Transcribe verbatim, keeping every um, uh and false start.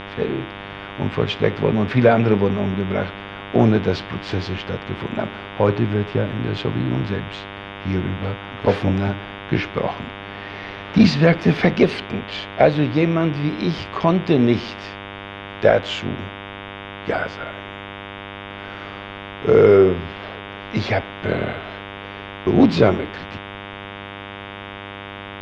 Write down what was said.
und vollstreckt worden und viele andere wurden umgebracht, ohne dass Prozesse stattgefunden haben. Heute wird ja in der Sowjetunion selbst hierüber offener gesprochen. Dies wirkte vergiftend. Also jemand wie ich konnte nicht dazu Ja sagen. Äh, ich habe äh, behutsame Kritik